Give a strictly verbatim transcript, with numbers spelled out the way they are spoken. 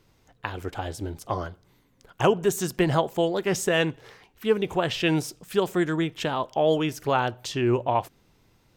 advertisements on. I hope this has been helpful. Like I said, if you have any questions, feel free to reach out. Always glad to offer.